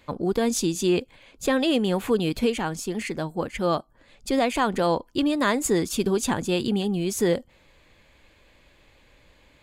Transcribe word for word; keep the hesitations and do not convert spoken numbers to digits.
无端袭击，将另一名妇女推上行驶的火车。就在上周，一名男子企图抢劫一名女子，